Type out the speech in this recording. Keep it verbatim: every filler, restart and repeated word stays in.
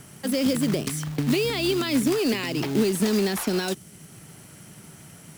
fazer residência. Vem aí mais um Inari, o Exame Nacional